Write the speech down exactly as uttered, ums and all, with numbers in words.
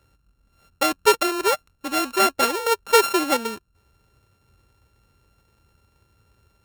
ଏଟିଏମ୍ରେ ରୋଜା ପାଇଁ ମୁଁ ଖୁସି ହେଲି।